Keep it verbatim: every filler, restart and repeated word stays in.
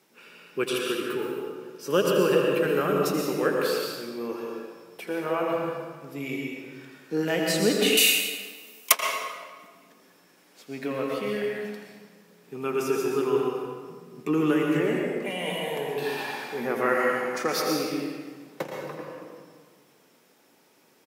which is pretty cool. So let's go ahead and turn it on and see if it works. We will turn on the light switch. So we go up here. You'll notice there's a little blue light there. And we have our trusty